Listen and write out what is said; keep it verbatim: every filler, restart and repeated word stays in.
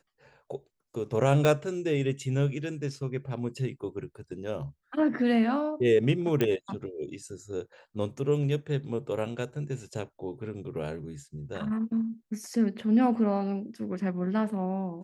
그 도랑 같은데 이래 진흙 이런 데 속에 파묻혀 있고 그렇거든요. 아, 그래요? 예, 민물에 주로 있어서 논두렁 옆에 뭐 도랑 같은 데서 잡고 그런 걸로 알고 아, 있습니다. 글쎄요. 전혀 그런 쪽을 잘 몰라서.